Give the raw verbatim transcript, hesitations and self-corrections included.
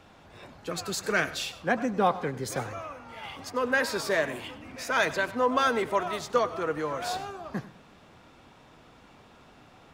Just a scratch. Let the doctor decide. It's not necessary. Besides, I've no money for this doctor of yours.